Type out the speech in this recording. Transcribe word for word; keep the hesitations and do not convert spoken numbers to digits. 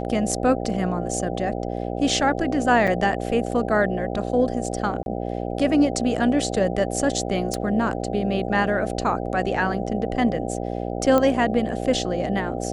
again spoke to him on the subject, he sharply desired that faithful gardener to hold his tongue, giving it to be understood that such things were not to be made matter of talk by the Allington dependents till they had been officially announced.